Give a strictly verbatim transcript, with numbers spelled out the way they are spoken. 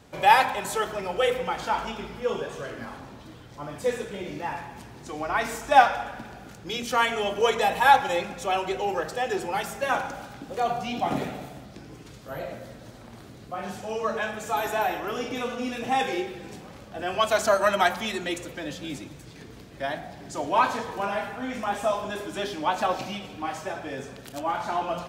Back and circling away from my shot. He can feel this right now. I'm anticipating that. So when I step, me trying to avoid that happening so I don't get overextended is when I step, look how deep I get, right? If I just overemphasize that, I really get them lean and heavy, and then once I start running my feet, it makes the finish easy, okay? So watch it, when I freeze myself in this position, watch how deep my step is, and watch how much